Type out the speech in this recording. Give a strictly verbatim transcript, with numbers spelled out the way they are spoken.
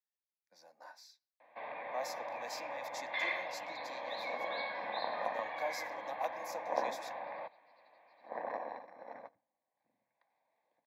за нас. Пасха, приносимая в четырнадцатый день Авива, она указывала на Агнца Божия Иисуса.